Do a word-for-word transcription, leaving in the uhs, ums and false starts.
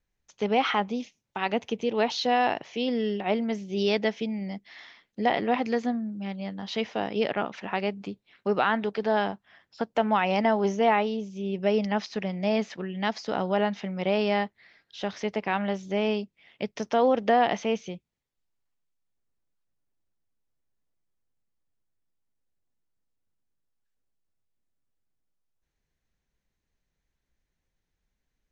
السباحة دي في حاجات كتير وحشة، في العلم الزيادة، في ان لا الواحد لازم، يعني انا شايفة يقرأ في الحاجات دي ويبقى عنده كده خطة معينة، وازاي عايز يبين نفسه للناس ولنفسه اولا في المراية، شخصيتك عاملة ازاي. التطور ده اساسي.